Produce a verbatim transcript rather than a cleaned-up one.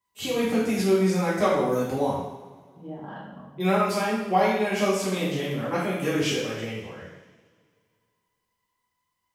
can't we put these movies in October where they belong? Yeah, I don't know. You know what I'm saying? Why are you going to show this to me in January? I'm not going to give a shit by January.